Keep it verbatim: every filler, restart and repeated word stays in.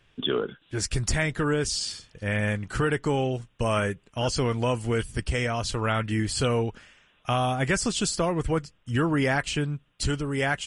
Enjoyed it. Just cantankerous and critical, but also in love with the chaos around you. So uh, I guess let's just start with what your reaction to the reaction